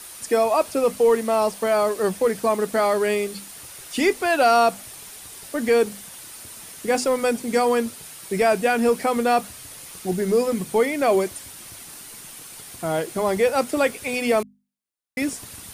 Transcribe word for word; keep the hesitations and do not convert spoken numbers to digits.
Let's go up to the forty miles per hour or forty kilometer per hour range. Keep it up. We're good. We got some momentum going. We got a downhill coming up. We'll be moving before you know it. All right, come on, get up to like eighty on these.